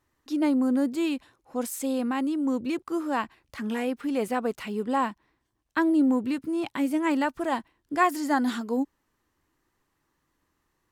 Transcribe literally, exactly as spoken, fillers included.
गिनाय मोनो दि हरसेमानि मोब्लिब गोहोआ थांलाय फैलाय जाबाय थायोब्ला, आंनि मोब्लिबनि आइजें आइलाफोरा गाज्रि जानो हागौ।